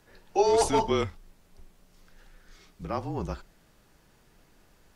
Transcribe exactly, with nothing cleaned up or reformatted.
Oh. Brawo, młodach.